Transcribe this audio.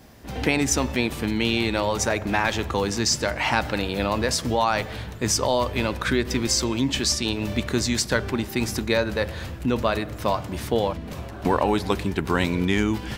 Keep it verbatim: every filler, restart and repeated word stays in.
Painting something for me, you know, it's like magical. It's just start happening, you know. And that's why it's all, you know, creative is so interesting, because you start putting things together that nobody thought before. We're always looking to bring new